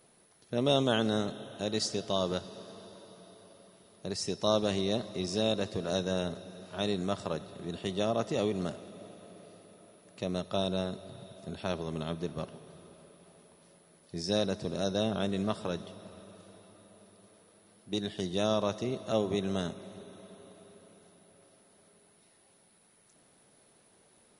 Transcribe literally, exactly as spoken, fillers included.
فما معنى الاستطابة؟ الاستطابة هي إزالة الأذى عن المخرج بالحجارة أو الماء، كما قال الحافظ بن عبد البر: إزالة الأذى عن المخرج بالحجارة أو بالماء.